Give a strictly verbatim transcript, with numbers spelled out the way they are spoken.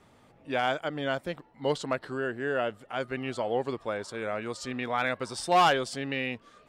Yeah, I mean, I think most of my career here, I've I've been used all over the place. You know, you'll see me lining up as a slot. You'll see me